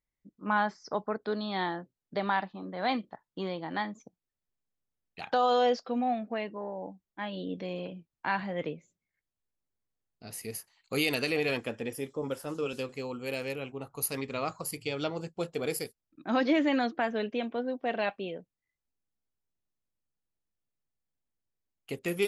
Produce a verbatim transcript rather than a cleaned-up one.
más oportunidad de margen de venta y de ganancia. Claro, Todo es como un juego ahí de ajedrez. así es. Oye, Natalia, mira, me encantaría seguir conversando, pero tengo que volver a ver algunas cosas de mi trabajo, así que hablamos después, ¿te parece? Oye, se nos pasó el tiempo súper rápido. Que estés bien.